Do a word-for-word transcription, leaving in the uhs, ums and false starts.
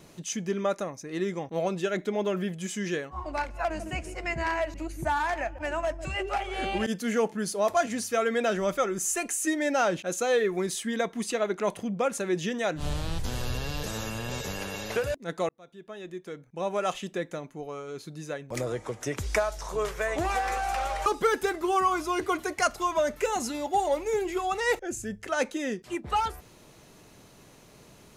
Petite chute dès le matin, c'est élégant. On rentre directement dans le vif du sujet. Hein. On va faire le sexy ménage tout sale. Maintenant on va tout nettoyer. Oui, toujours plus. On va pas juste faire le ménage, on va faire le sexy ménage. Ah ça y est, ils vont essuyer la poussière avec leur trou de balle, ça va être génial. D'accord, le papier peint, il y a des tubs. Bravo à l'architecte hein, pour euh, ce design. On a récolté quatre-vingts. Ouais, oh pété le gros lot, ils ont récolté quatre-vingt-quinze euros en une journée. C'est claqué. Ils pensent